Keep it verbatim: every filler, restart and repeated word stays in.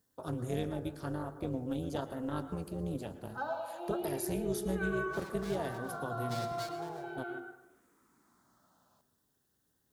अंधेरे में भी खाना आपके मुंह में ही जाता है, नाक में क्यों नहीं जाता है? तो ऐसे ही उसमें भी एक प्रक्रिया है, उस पौधे में भी।